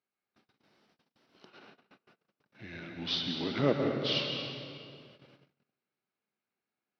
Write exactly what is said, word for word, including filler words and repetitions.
And we'll see what happens.